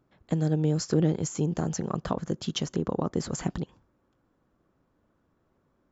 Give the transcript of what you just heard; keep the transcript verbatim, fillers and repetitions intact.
Another male student is seen dancing on top of the teacher's table while this was happening.